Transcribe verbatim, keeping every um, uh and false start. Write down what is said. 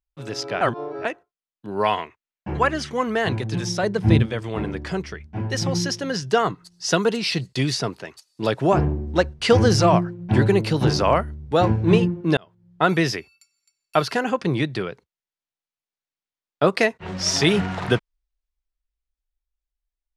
This guy. Right? Wrong. Why does one man get to decide the fate of everyone in the country? This whole system is dumb. Somebody should do something. Like what? Like kill the Tsar. You're gonna kill the Tsar? Well, me? No. I'm busy. I was kinda hoping you'd do it. Okay. See? The